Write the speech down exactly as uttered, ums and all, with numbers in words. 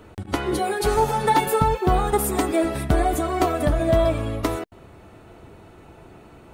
就让秋风带走我的思念，带走我的泪。